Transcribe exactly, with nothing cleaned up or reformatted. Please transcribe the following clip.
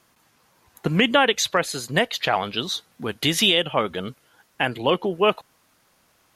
The Midnight Express's next challengers were Dizzy Ed Hogan and local workhorse